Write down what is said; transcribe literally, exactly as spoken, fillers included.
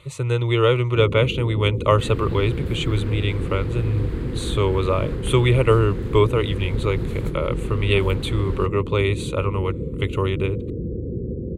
Yes, and then we arrived in Budapest and we went our separate ways because she was meeting friends and so was I. So we had our both our evenings. Like uh, for me, I went to a burger place. I don't know what Victoria did.